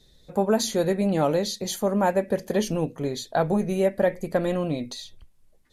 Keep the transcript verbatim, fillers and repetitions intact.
La població de Vinyoles és formada per tres nuclis, avui dia pràcticament units.